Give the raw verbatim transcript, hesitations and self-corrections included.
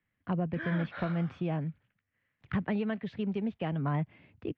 Aber bitte nicht kommentieren. Hat mal jemand geschrieben, dem ich gerne mal die